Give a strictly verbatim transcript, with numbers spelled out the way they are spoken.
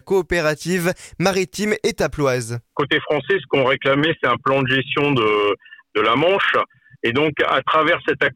coopérative maritime étaploise. Côté français, ce qu'on réclamait, c'est un plan de gestion de, de la Manche. Et donc, à travers cet accord